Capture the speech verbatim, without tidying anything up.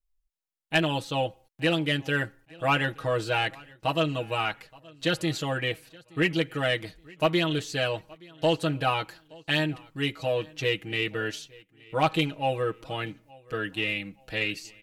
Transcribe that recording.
And also Dylan Genter, Ryder Korzak, Pavel Novak, Justin Sordiff, Ridley Craig, Fabian Lucel, Colton Dock, and recalled Jake Neighbors, rocking over point per game pace